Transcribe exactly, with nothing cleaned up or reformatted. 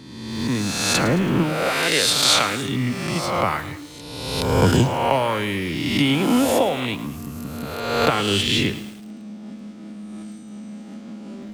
Sejlsbakke. Okay. Og indformningen, der er noget specielt.